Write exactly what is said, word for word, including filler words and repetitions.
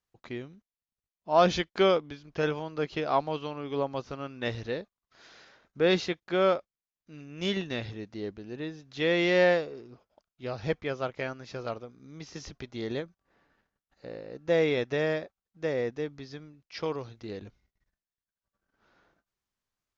Okuyayım. A şıkkı bizim telefondaki Amazon uygulamasının nehri. B şıkkı Nil Nehri diyebiliriz. C'ye ya hep yazarken yanlış yazardım. Mississippi diyelim. Ee, D'ye de D'ye de bizim Çoruh diyelim.